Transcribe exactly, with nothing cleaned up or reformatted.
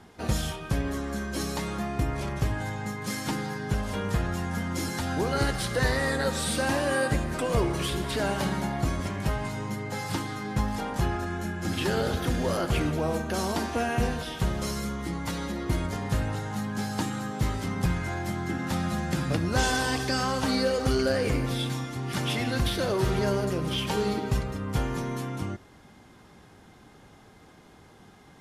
Well, I'd stand outside it close and tight, just to watch you walk on past. But like all the other ladies, she looks so young and sweet.